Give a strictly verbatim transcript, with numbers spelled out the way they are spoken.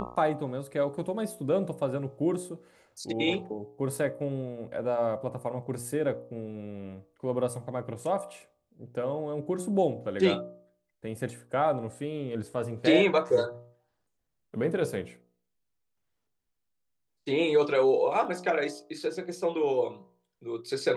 Python mesmo, que é o que eu tô mais estudando, tô fazendo curso. Sim. O, o curso é, com, é da plataforma Coursera, com colaboração com a Microsoft. Então é um curso bom, tá ligado? Sim. Tem certificado no fim, eles fazem teste. Sim, bacana. É bem interessante. Sim, outra... Ah, mas cara, isso, essa questão do, do C C